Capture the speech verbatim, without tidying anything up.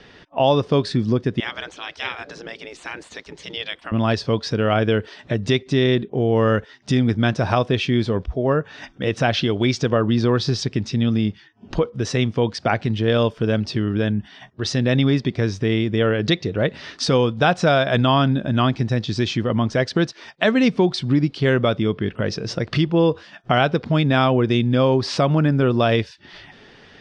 All the folks who've looked at the evidence are like, yeah, that doesn't make any sense to continue to criminalize folks that are either addicted or dealing with mental health issues or poor. It's actually a waste of our resources to continually put the same folks back in jail for them to then rescind anyways because they they are addicted, right? So that's a, a non a non-contentious issue amongst experts. Everyday folks really care about the opioid crisis. Like people are at the point now where they know someone in their life